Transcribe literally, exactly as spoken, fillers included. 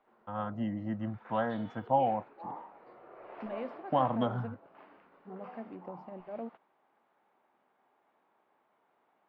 Ah, di di influenze forti. Ma io 'sta cosa qua non Guarda. sape non ho capito se loro